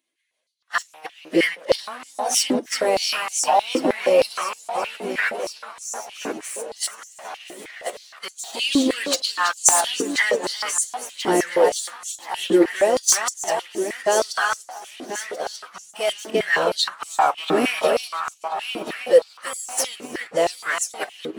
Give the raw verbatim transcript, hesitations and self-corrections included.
I've been to praise you would have some evidence I was the rest of the fellow get out of our way, but this never